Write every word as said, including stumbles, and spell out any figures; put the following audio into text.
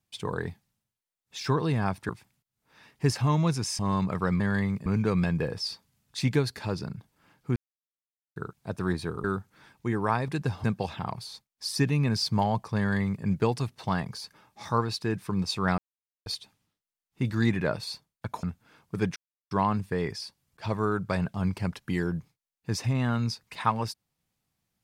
story. Shortly after, his home was a home of marrying Mundo Mendes, Chico's cousin, who was at the reserve. We arrived at the simple house, sitting in a small clearing and built of planks harvested from the surrounding forest. He greeted us, with a drawn face, covered by an unkempt beard, his hands calloused.